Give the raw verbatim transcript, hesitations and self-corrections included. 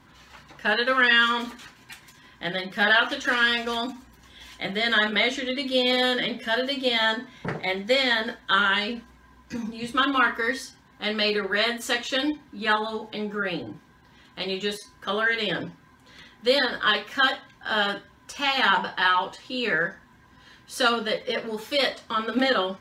cut it around, and then cut out the triangle, and then I measured it again and cut it again, and then I used my markers and made a red section, yellow, and green, and you just color it in. Then I cut a tab out here so that it will fit on the middle